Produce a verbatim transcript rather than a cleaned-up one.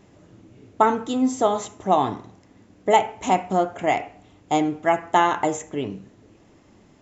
Pumpkin Sauce Prawn Black Pepper Crab and prata ice cream